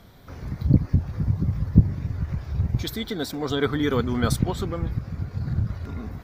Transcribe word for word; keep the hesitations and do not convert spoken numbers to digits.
Чувствительность можно регулировать двумя способами.